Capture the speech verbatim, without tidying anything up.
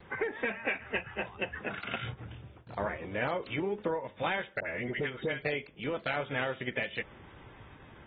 All right, and now you will throw a flashbang because it's going to take you a thousand hours to get that shit.